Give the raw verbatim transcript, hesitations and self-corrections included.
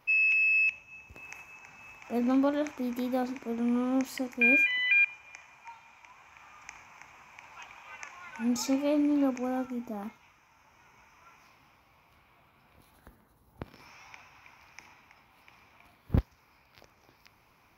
Perdón por los pitidos, pero no sé qué es. No sé que ni lo puedo quitar.